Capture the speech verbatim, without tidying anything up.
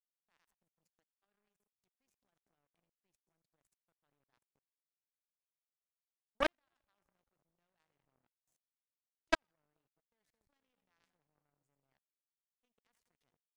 fats can constrict arteries, decrease blood flow, and increase one's risk for cardiovascular. What about a cow's milk with no added hormones? Don't worry, there's plenty of natural hormones in there. Think estrogen,